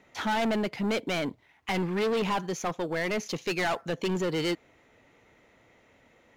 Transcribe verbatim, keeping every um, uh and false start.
time and the commitment and really have the self-awareness to figure out the things that it is